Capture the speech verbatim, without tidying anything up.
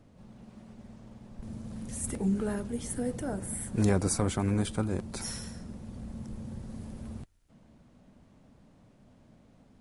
Das ist ja unglaublich, so etwas. Ja, das habe ich auch noch nicht erlebt.